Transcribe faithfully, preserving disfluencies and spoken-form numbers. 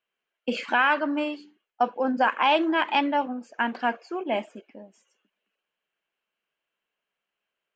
Ich frage mich, ob unser eigener Änderungsantrag zulässig ist.